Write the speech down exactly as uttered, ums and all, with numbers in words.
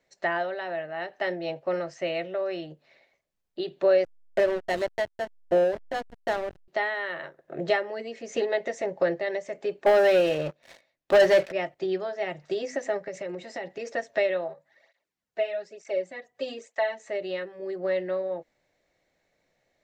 gustado, la verdad, también conocerlo y, y pues preguntarle tantas cosas. Hasta ahorita ya muy difícilmente se encuentran ese tipo de, pues, de creativos, de artistas, aunque sí hay muchos artistas, pero, pero si se es artista, sería muy bueno